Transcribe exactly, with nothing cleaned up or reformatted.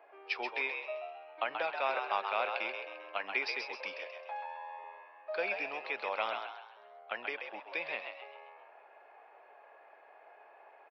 छोटे अंडाकार आकार के अंडे से होती है। कई दिनों के दौरान अंडे फूटते हैं।